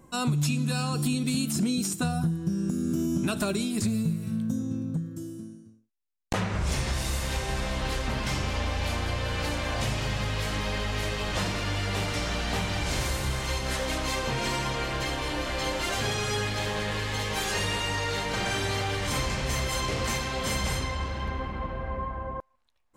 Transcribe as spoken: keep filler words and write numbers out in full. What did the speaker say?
Mám čím dál tím víc místa na talíři.